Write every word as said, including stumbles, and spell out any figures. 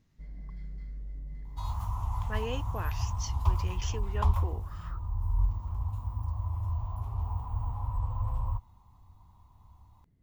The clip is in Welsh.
Mae ei gwallt wedi ei lliwio'n goch.